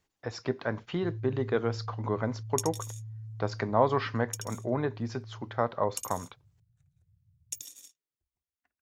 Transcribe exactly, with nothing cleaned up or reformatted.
Es gibt ein viel billigeres Konkurrenzprodukt, das genauso schmeckt und ohne diese Zutat auskommt.